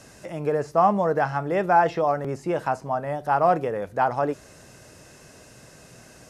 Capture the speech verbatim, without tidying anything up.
انگلستان مورد حمله و شعارنویسی خصمانه قرار گرفت، در حالی